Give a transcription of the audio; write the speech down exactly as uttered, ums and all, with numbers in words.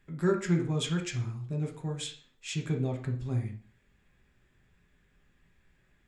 Gertrude was her child, and of course she could not complain.